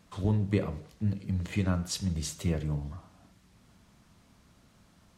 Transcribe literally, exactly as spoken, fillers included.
Grundbeamten im Finanzministerium.